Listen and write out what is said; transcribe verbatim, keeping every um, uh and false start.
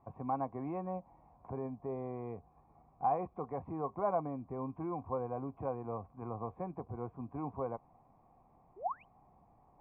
La semana que viene, frente a esto que ha sido claramente un triunfo de la lucha de los, de los docentes, pero es un triunfo de la...